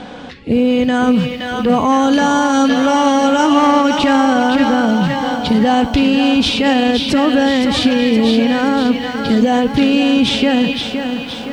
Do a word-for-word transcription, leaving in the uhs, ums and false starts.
اینم دو عالم را رها کردم که در پیش تو بشینم، که در پیش